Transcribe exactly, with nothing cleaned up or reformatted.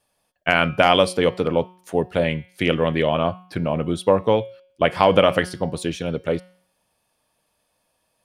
And Dallas, they opted a lot for playing Fielder on Diana to Nano Boost Sparkle. Like how that affects the composition and the play.